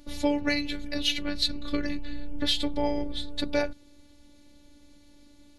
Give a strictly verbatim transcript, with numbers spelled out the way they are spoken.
a full range of instruments including crystal bowls, Tibet